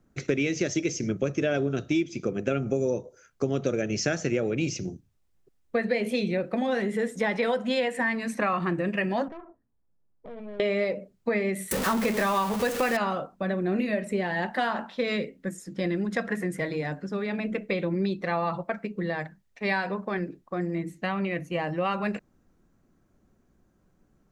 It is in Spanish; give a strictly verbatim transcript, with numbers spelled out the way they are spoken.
experiencia, así que si me puedes tirar algunos tips y comentar un poco cómo te organizás, sería buenísimo. Pues ve, sí, yo como dices, ya llevo diez años trabajando en remoto. Eh, pues aunque trabajo pues para, para una universidad de acá que pues tiene mucha presencialidad, pues obviamente, pero mi trabajo particular que hago con, con esta universidad lo hago en